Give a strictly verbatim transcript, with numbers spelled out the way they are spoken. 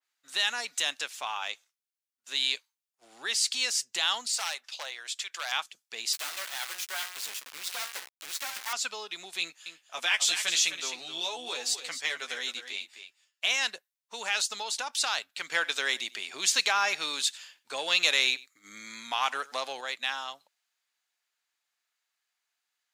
then identify the riskiest downside players to draft based on their average draft position. Who's got the who's got the possibility of moving of actually, of actually finishing, finishing the, the lowest, lowest compared, compared to their A D P, A D P, and who has the most upside compared to their A D P? Who's the guy who's going at a moderate level right now?